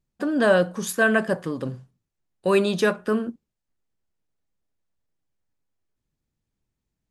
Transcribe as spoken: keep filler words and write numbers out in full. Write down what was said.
da kurslarına katıldım. Oynayacaktım.